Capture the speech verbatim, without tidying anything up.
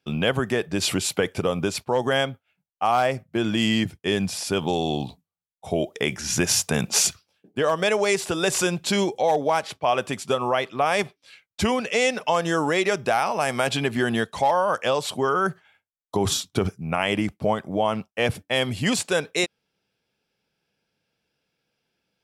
never get disrespected on this program. I believe in civil coexistence. There are many ways to listen to or watch Politics Done Right live. Tune in on your radio dial. I imagine if you're in your car or elsewhere, go to ninety point one F M Houston. It